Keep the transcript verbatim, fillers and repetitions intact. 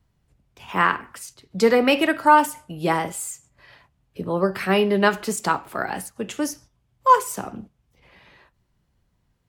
taxed. Did I make it across? Yes. People were kind enough to stop for us, which was awesome.